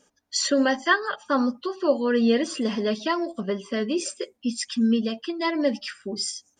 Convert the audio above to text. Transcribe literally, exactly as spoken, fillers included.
S umata, tameṭṭut ɣur yires lehlak-a uqbel tadist, yettkemmil akken arma d keffus.